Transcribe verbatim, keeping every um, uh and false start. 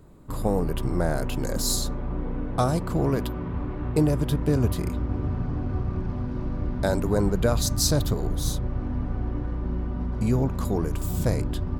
call it madness. I call it inevitability. And when the dust settles, you'll call it fate.